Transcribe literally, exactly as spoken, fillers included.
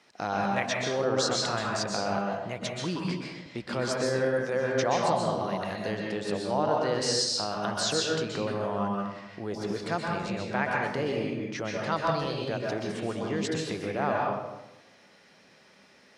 uh, next quarter, sometimes uh, next week, because their their jobs on the line, and there, there's a lot of this uh, uncertainty going on with with companies. You know, back in the day, you joined a company and you got thirty, forty years to figure it out.